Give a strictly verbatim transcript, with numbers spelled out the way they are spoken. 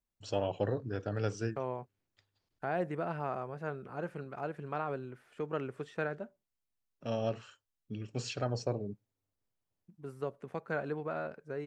بصراحة حرة دي هتعملها ازاي دي؟ اه عادي بقى، ه- مثلا عارف الم- عارف الملعب اللي في شبرا اللي في وسط الشارع ده؟ اه عارف، اللي في نص شارع مصر ده. بالظبط، بفكر اقلبه بقى زي